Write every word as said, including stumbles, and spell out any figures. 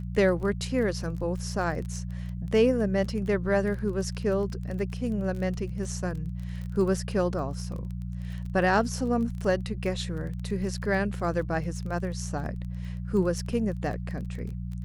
There were tears on both sides, they lamenting their brother who was killed, and the king lamenting his son, who was killed also. But Absalom fled to Geshur, to his grandfather by his mother's side, who was king of that country.